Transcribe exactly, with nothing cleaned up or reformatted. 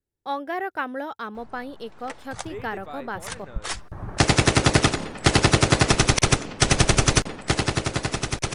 ଅଙ୍ଗାରକାମ୍ଳ ଆମ ପାଇଁ ଏକ କ୍ଷତିକାରକ ବାଷ୍ପ ।